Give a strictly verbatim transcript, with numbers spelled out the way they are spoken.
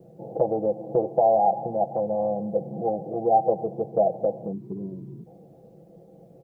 cover the sort of fallout from that point on, but we'll, we'll wrap up with just that section today.